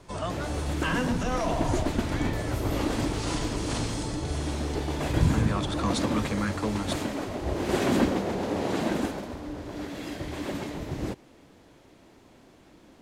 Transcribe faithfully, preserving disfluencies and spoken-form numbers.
And they're off. Maybe I just can't stop looking around corners.